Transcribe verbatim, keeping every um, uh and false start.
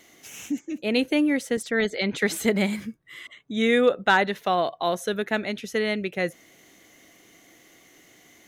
Anything your sister is interested in, you by default also become interested in because